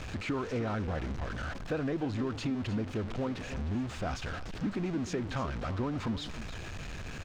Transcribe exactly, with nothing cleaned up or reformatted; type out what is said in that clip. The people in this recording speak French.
secure A I writing partner that enables your team to make their point and move faster. You can even save time by going from